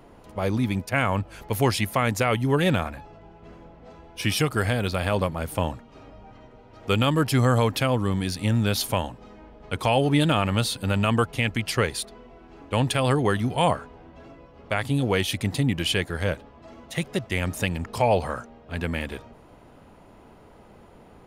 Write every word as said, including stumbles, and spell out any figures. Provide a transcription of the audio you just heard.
by leaving town before she finds out you were in on it." She shook her head as I held up my phone. "The number to her hotel room is in this phone. The call will be anonymous and the number can't be traced. Don't tell her where you are." Backing away, she continued to shake her head. "Take the damn thing and call her," I demanded.